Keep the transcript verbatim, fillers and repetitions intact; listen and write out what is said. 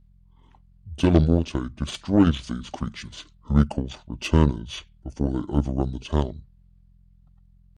Delamorte destroys these creatures, whom he calls Returners, before they overrun the town.